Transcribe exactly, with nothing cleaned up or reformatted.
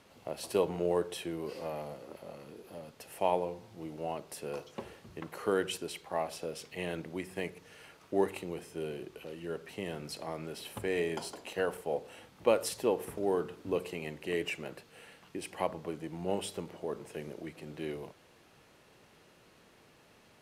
uh, still more to, uh, uh, uh, to follow. We want to encourage this process, and we think working with the uh, Europeans on this phased, careful, but still forward-looking engagement is probably the most important thing that we can do.